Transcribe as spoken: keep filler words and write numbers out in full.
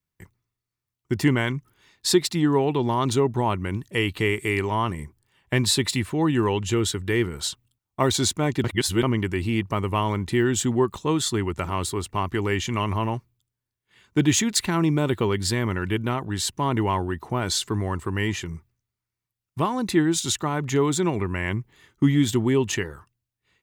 The two men, sixty-year-old Alonzo Broadman, a k a. Lonnie, and sixty-four-year-old Joseph Davis, are suspected of coming to the heat by the volunteers who work closely with the houseless population on Hunnell. The Deschutes County Medical Examiner did not respond to our requests for more information. Volunteers described Joe as an older man who used a wheelchair.